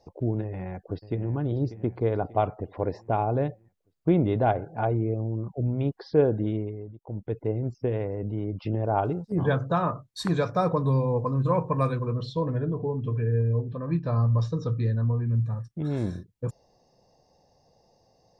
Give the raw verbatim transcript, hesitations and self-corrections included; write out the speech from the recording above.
alcune questioni umanistiche, la parte forestale. Quindi dai, hai un, un mix di, di competenze di generali, In no? realtà, sì, in realtà quando, quando mi trovo a parlare con le persone mi rendo conto che ho avuto una vita abbastanza piena e movimentata. Mm,